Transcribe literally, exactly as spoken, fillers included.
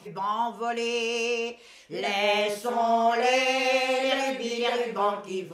Rubans volés, laissons-les, les billets rubans qui volent.